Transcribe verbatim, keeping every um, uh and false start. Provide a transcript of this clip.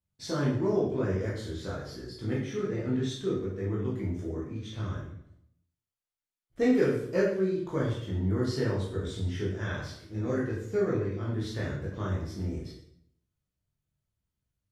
Assigned role-play exercises to make sure they understood what they were looking for each time. Think of every question your salesperson should ask in order to thoroughly understand the client's needs.